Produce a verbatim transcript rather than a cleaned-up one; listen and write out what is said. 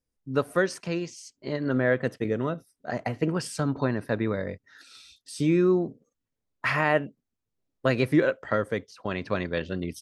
the first case in America to begin with, I, I think it was some point in February. So you had, like, if you had perfect twenty twenty vision, you